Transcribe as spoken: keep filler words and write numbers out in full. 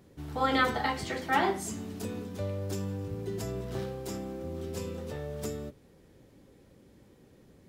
Pulling out the extra threads.